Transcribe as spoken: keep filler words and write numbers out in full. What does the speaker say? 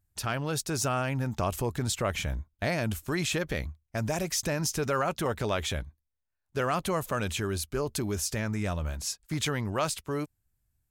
Timeless design and thoughtful construction, and free shipping, and that extends to their outdoor collection. Their outdoor furniture is built to withstand the elements, featuring rust-proof